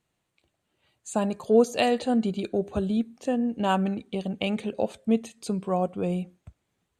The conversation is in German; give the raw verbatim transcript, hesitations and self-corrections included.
Seine Großeltern, die die Oper liebten, nahmen ihren Enkel oft mit zum Broadway.